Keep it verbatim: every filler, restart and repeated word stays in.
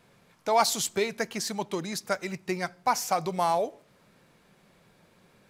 Então a suspeita é que esse motorista ele tenha passado mal